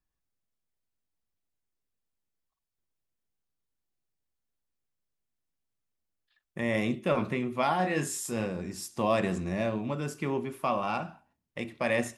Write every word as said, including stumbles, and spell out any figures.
É, então, tem várias ah, histórias, né? Uma das que eu ouvi falar é que parece